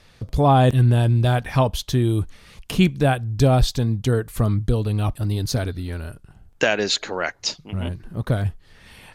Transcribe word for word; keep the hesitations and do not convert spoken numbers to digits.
applied, and then that helps to keep that dust and dirt from building up on the inside of the unit. That is correct. Mm-hmm. Right. Okay.